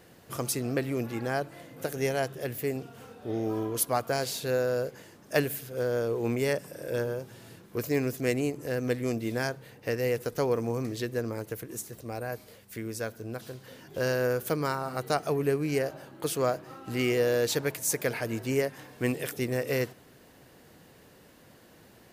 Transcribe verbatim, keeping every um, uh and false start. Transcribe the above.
خمسين مليون دينار، تقديرات ألفين وسبعطاش ألف ومئة واثنين وثمانين مليون دينار. هذا تطور مهم جدا معناتها في الاستثمارات في وزارة النقل. فما عطاء أولوية قصوى لشبكة السكة الحديدية من اقتناءات